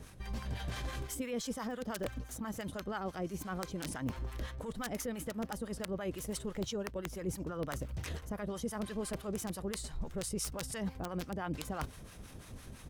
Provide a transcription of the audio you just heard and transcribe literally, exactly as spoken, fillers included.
სირიაში საჰაერო თავდასხმას ემსხვერპლა ალ-ყაიდის მაღალჩინოსანი. ქურთმა ექსტრემისტებმა პასუხისმგებლობა იკისრეს თურქეთში ორი პოლიციელის მკვლელობაზე. საქართველოში სახელმწიფო უსაფრთხოების სამსახურის უფროსის პოსტზე პარლამენტმა დაამტკიცა.